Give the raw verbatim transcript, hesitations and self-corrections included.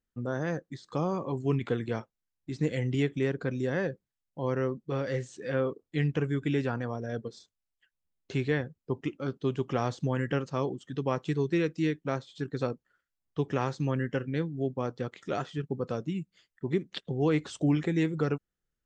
बंदा है इसका, वो निकल गया, इसने एनडीए क्लियर कर लिया है और एस इंटरव्यू के लिए जाने वाला है बस। ठीक है। तो क्ल- तो जो क्लास मॉनिटर था उसकी तो बातचीत होती रहती है क्लास टीचर के साथ। तो क्लास मॉनिटर ने वो बात जाके क्लास टीचर को बता दी, क्योंकि वो एक स्कूल के लिए भी गर्व